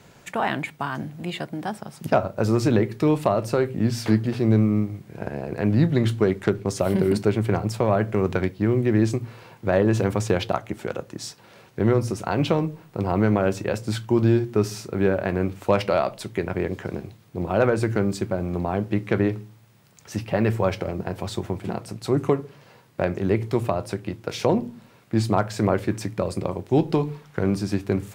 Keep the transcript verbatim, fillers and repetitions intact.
Steuern sparen. Wie schaut denn das aus? Ja, also das Elektrofahrzeug ist wirklich in den, äh, ein Lieblingsprojekt, könnte man sagen, der österreichischen Finanzverwaltung oder der Regierung gewesen, weil es einfach sehr stark gefördert ist. Wenn wir uns das anschauen, dann haben wir mal als erstes Goodie, dass wir einen Vorsteuerabzug generieren können. Normalerweise können Sie bei einem normalen Pkw sich keine Vorsteuern einfach so vom Finanzamt zurückholen. Beim Elektrofahrzeug geht das schon. Bis maximal vierzigtausend Euro brutto können Sie sich den